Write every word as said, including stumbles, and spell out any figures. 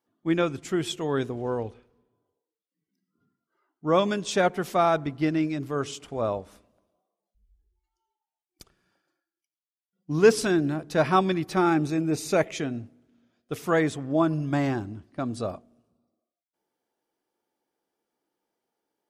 we know the true story of the world. Romans chapter five, beginning in verse twelve. Listen to how many times in this section the phrase one man comes up.